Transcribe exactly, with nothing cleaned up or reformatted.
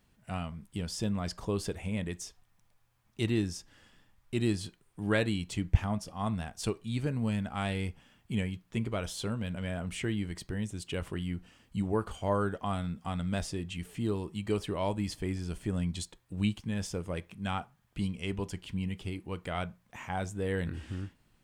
um, you know, sin lies close at hand. It's, it is, it is ready to pounce on that. So even when I, you know, you think about a sermon, I mean, I'm sure you've experienced this, Jeff, where you, you work hard on, on a message, you feel, you go through all these phases of feeling just weakness, of like not being able to communicate what God has there. And, mm-hmm.